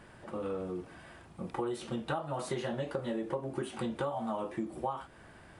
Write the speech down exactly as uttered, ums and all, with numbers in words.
Euh, pour les sprinters, mais on ne sait jamais, comme il n'y avait pas beaucoup de sprinters, on aurait pu croire